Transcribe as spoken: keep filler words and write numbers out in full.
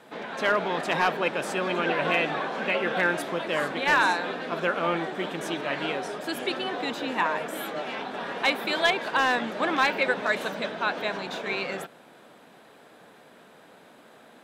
Terrible to have like a ceiling on your head that your parents put there because yeah. of their own preconceived ideas. So speaking of Gucci hats, I feel like um, one of my favorite parts of Hip Hop Family Tree is